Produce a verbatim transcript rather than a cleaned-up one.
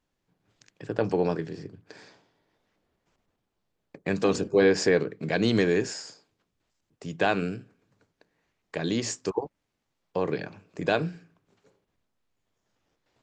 Esta está un poco más difícil. Entonces puede ser Ganímedes, Titán, Calisto o Rea. ¿Titán?